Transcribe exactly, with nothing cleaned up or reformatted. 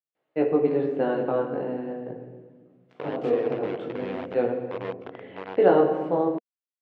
Yapabiliriz yani ben eee, ben böyle oturmayı istiyorum. Biraz son